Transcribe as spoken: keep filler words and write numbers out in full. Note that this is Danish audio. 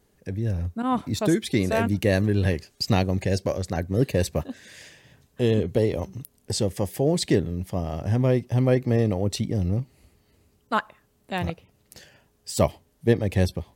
at vi har Nå, i støbeskeen, at vi gerne vil have snakke om Kasper og snakke med Kasper øh, bagom. Så for forskellen fra, han var ikke, han var ikke med en over tieren, ne? Nej, det er han Nej. ikke. Så, hvem er Kasper?